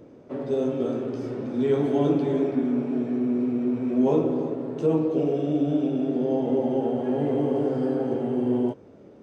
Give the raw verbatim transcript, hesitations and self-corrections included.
قدمت لغد واتقوا الله.